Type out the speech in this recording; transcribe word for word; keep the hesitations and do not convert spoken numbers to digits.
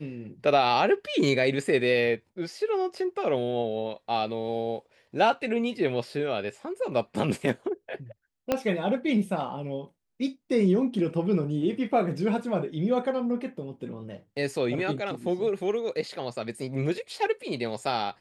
うん。ただ、アールピーツー がいるせいで、後ろのチンタロも、あの、ラーテルにじゅうも死ぬまで散々だったんだよ。確かにアールピーにさ、あの、いってんよんキロ飛ぶのに エーピー パワーがじゅうはちまで意味わからんロケット持ってるもんね。え、そう、意味わからん。フォグ、フォルゴ、え、しかもさ、別に無磁気シャルピーニでもさ、